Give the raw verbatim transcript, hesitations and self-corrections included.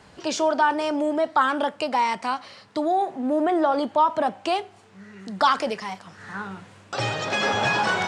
किशोरदा ने मुंह में पान रख के गाया था, तो वो मुंह में लॉलीपॉप रख के गा के दिखाएगा। हाँ।